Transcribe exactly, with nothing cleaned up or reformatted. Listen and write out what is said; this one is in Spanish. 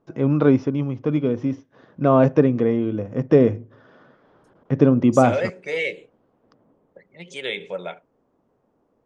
en un revisionismo histórico y decís, no, este era increíble, este, este era un tipazo. ¿Sabés qué? Yo quiero ir por la